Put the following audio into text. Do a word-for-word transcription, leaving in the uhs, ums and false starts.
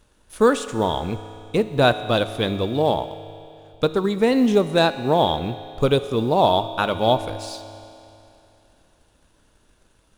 First wrong, it doth but offend the law, but the revenge of that wrong putteth the law out of office.